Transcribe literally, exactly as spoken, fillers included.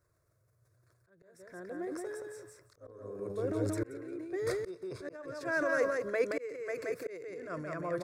Kind of makes sense. A little tiny bit. Like I was trying to like make it, make it fit. You know me, I'm always